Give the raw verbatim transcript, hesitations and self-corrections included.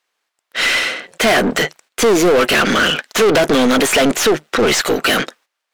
Ted, tio år gammal, trodde att någon hade slängt sopor i skogen.